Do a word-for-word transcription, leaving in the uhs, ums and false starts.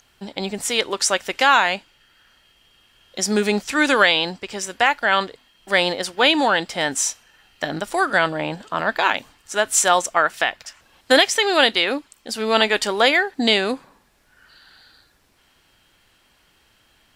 And you can see it looks like the guy is moving through the rain because the background rain is way more intense than the foreground rain on our guy. So that sells our effect. The next thing we want to do is we want to go to Layer, New,